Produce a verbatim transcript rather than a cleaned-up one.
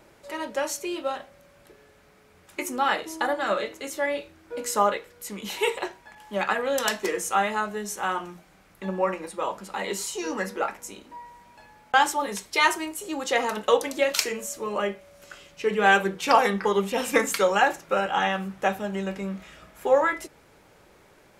It's kind of dusty, but it's nice. I don't know, it, it's very exotic to me. Yeah, I really like this. I have this um, in the morning as well, because I assume it's black tea. Last one is jasmine tea, which I haven't opened yet since, well, I showed you I have a giant pot of jasmine still left, but I am definitely looking forward to